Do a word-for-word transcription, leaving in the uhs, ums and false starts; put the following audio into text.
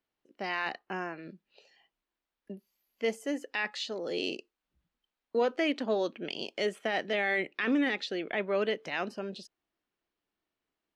that um, this is actually, what they told me is that there are, I'm going to actually, I wrote it down, so I'm just